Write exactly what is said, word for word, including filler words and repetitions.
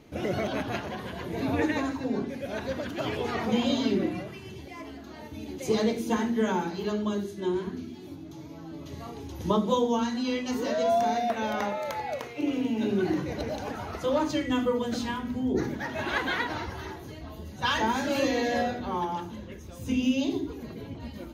Name. Si Alexandra, ilang months na? Magwa one year na si Alexandra. Mm. So what's your number one shampoo? Sunsilk. Uh, see?